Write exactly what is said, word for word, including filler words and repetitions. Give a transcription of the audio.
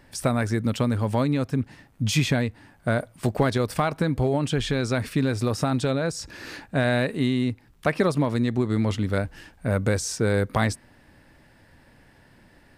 w Stanach Zjednoczonych, o wojnie. O tym dzisiaj w Układzie Otwartym. Połączę się za chwilę z Los Angeles i takie rozmowy nie byłyby możliwe bez państwa.